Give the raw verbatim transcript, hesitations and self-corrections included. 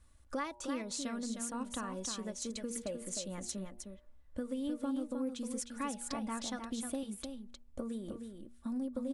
Glad tears shone in the soft eyes she lifted to his face as she answered, "Believe on the Lord Jesus Christ, and thou shalt be saved. Believe, only believe."